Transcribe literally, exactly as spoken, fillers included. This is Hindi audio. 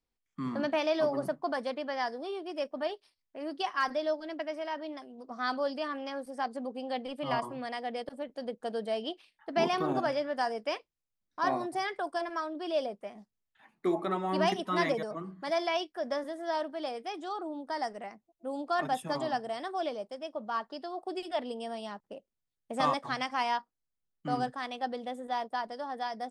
तो मैं हम्म। पहले लोगों अपन। सबको बजट ही बता दूंगी, क्योंकि देखो भाई, क्योंकि आधे लोगों ने पता चला अभी न, हाँ बोल दिया, हमने उस हिसाब से बुकिंग कर दी, फिर लास्ट में हाँ, मना कर दिया, तो फिर तो दिक्कत हो जाएगी। तो वो पहले हम तो उनको है। बजट बता देते हैं, और हाँ, उनसे ना टोकन अमाउंट भी ले लेते हैं, टोकन कि अमाउंट भाई कितना इतना दे लेंगे दो। अपन? मतलब लाइक दस दस हजार रुपए ले लेते हैं, जो रूम का लग रहा है, रूम का और बस अच्छा। का जो लग रहा है ना वो ले लेते हैं। देखो बाकी तो वो खुद ही कर लेंगे वहीं आके, जैसे हमने हाँ। खाना खाया, तो अगर हम्म। खाने का बिल दस हजार का आता है, तो हजार दस